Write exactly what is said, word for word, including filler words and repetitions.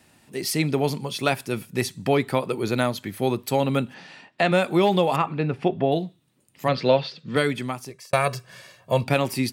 it seemed there wasn't much left of this boycott that was announced before the tournament. Emma, we all know what happened in the football. France lost. Very dramatic, sad, on penalties.